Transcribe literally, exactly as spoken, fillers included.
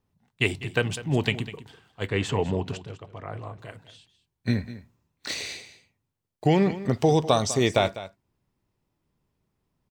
kehittyy tämmöistä muutenkin aika isoa muutosta, joka parhaillaan on käynnissä. Mm-hmm. Kun me puhutaan siitä, että